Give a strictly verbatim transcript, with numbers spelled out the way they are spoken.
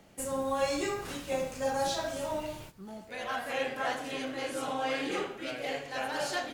Maison et youpi, la vache à viande. Mon père a fait le pâtir maison et youpi, la vache à viande.